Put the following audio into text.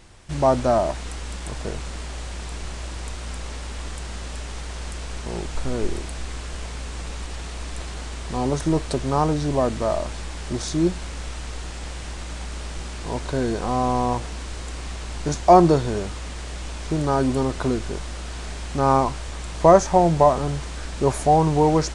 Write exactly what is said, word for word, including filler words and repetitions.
Bada. Okay. Okay. Now let's look technology Bada. You see? Okay. Uh, it's under here. See, now you're gonna click it. Now, press home button. Your phone will respond.